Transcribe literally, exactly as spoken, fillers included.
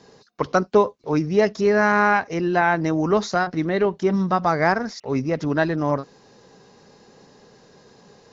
Por tanto, hoy día queda en la nebulosa, primero, quién va a pagar. Hoy día tribunales no